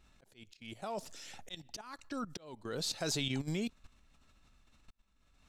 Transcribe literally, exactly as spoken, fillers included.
F H E Health, and Doctor Dogres has a unique